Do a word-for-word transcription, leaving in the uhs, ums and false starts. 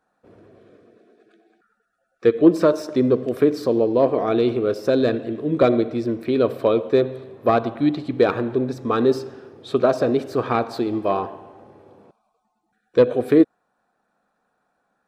Der Grundsatz, dem der Prophet sallallahu alaihi wasallam im Umgang mit diesem Fehler folgte, war die gütige Behandlung des Mannes, sodass er nicht so hart zu ihm war. Der Prophet